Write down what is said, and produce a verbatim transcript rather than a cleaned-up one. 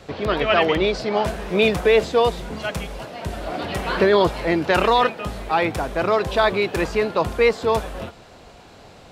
Dijimos que está buenísimo, mil pesos. Tenemos en terror, ahí está, terror Chucky, trescientos pesos.